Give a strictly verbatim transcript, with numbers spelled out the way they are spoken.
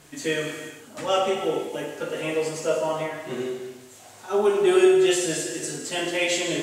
Too. A lot of people like put the handles and stuff on here. Mm-hmm. I wouldn't do it just as it's a temptation.